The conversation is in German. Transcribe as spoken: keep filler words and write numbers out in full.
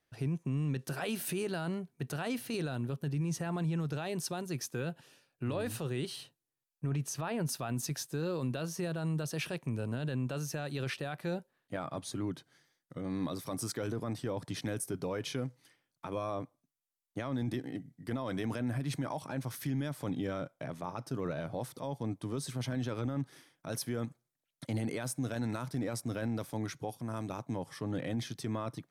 hinten mit drei Fehlern, mit drei Fehlern wird eine Denise Herrmann hier nur dreiundzwanzigste Läuferig nur die zweiundzwanzigste Und das ist ja dann das Erschreckende, ne? Denn das ist ja ihre Stärke. Ja, absolut. Also Franziska Hildebrand hier auch die schnellste Deutsche. Aber ja, und in dem, genau, in dem Rennen hätte ich mir auch einfach viel mehr von ihr erwartet oder erhofft auch. Und du wirst dich wahrscheinlich erinnern, als wir in den ersten Rennen, nach den ersten Rennen davon gesprochen haben, da hatten wir auch schon eine ähnliche Thematik